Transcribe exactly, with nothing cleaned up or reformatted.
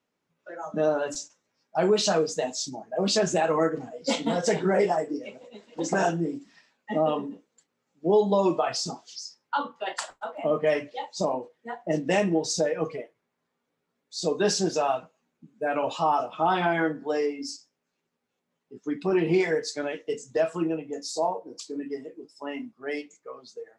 No, that's, I wish I was that smart. I wish I was that organized. You know, that's a great idea. It's not me. Um, we'll load by sums. Oh, gotcha. Okay. Okay. Yep. So, yep. And then we'll say, okay, so this is a, that Ohata high iron glaze. If we put it here, it's gonna, it's definitely gonna get salt. It's gonna get hit with flame. Great, it goes there.